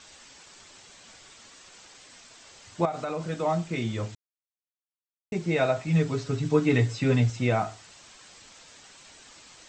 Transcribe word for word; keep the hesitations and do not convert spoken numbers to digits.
Guarda, lo credo anche io. Che alla fine questo tipo di elezione sia